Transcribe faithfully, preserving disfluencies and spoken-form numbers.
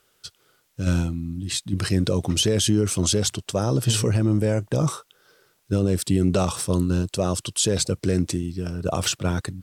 Um, die, die begint ook om zes uur. Van zes tot twaalf is voor hem een werkdag. Dan heeft hij een dag van uh, twaalf tot zes. Daar plant hij de, de afspraken